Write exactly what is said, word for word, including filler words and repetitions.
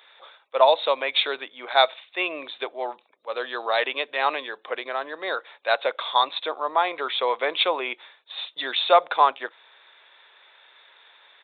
but also make sure that you have things that will, whether you're writing it down and you're putting it on your mirror, that's a constant reminder. So eventually your subconscious,